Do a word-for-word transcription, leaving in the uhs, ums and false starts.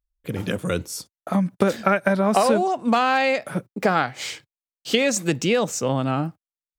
any difference. Um, but I, I'd also. Oh my gosh! Here's the deal, Solana.